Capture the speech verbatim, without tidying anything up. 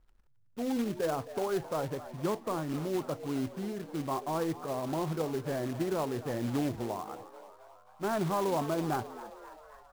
tuntea toistaiseksi jotain muuta kuin siirtymäaikaa mahdolliseen viralliseen juhlaan. Mä en halua mennä